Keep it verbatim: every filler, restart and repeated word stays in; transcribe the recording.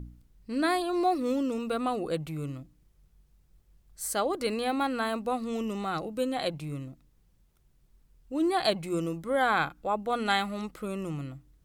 Nan mmɔho num bɛma wo aduonu. Sa wo de nneɛma nan bɔ ho num a wobenya aduonu. Wonya aduonu bere a wabɔ nan ho mprenum no.